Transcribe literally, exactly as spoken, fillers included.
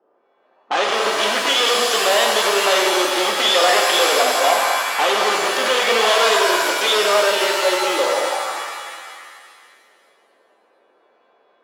ఐదుగురు డ్యూటీలు ఎలుగుతున్నాయి, మిగిలిన ఐదుగురు డ్యూటీలు ఎలగట్లేదు కనుక ఐదుగురు బుద్ధి కలిగిన వారు ఐదుగురు బుద్ధి లేని వారు లేదు బైబిల్లో.